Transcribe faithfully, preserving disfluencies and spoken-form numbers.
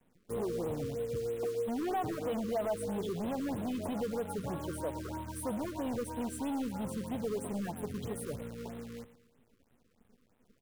Смену работаем для вас ежедневно с девяти до двадцати часов. Суббота и воскресенье с десяти до восемнадцати часов.